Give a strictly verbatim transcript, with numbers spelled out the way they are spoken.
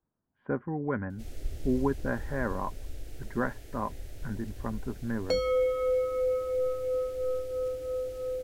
Several women, all with their hair up, are dressed up and in front of mirrors.